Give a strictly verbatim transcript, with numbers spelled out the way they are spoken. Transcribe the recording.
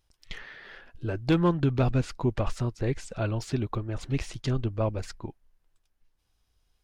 La demande de Barbasco par Syntex a lancé le commerce mexicain de Barbasco.